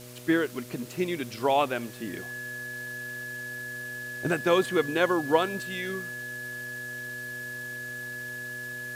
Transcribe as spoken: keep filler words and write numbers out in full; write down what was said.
Spirit would continue to draw them to you. And that those who have never run to you